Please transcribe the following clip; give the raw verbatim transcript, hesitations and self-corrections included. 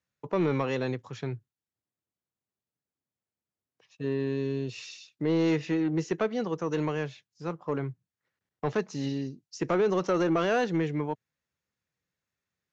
Faut pas me marier l'année prochaine. C'est mais je mais c'est pas bien de retarder le mariage, c'est ça le problème. En fait, il c'est pas bien de retarder le mariage, mais je me vois